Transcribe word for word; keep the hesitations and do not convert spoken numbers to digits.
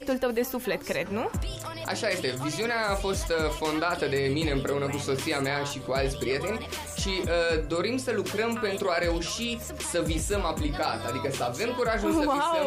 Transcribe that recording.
tău de suflet, cred, nu? Așa este. Viziunea a fost fondată de mine împreună cu soția mea și cu alți prieteni și uh, dorim să lucrăm pentru a reuși să visăm aplicat, adică să avem curajul wow. să visăm